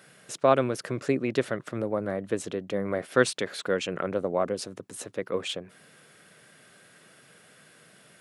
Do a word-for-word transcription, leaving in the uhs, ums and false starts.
This bottom was completely different from the one I had visited during my first excursion under the waters of the Pacific Ocean.